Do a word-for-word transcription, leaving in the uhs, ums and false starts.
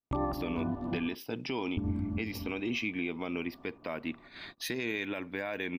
Esistono delle stagioni, esistono dei cicli che vanno rispettati. Se l'alveare